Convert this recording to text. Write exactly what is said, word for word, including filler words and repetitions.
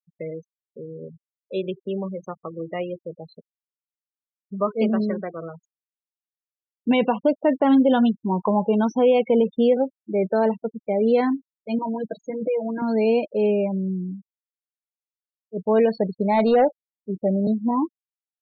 Entonces, eh, elegimos esa facultad y ese taller. ¿Vos qué eh, taller te acordás? Me pasó exactamente lo mismo, como que no sabía qué elegir de todas las cosas que había. Tengo muy presente uno de, eh, de pueblos originarios, el feminismo,